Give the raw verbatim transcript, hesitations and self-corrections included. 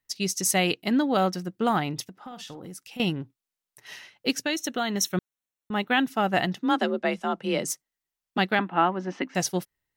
used to say, in the world of the blind, the partial is king. Exposed to blindness from my grandfather and mother were both R Pers. My grandpa was a successful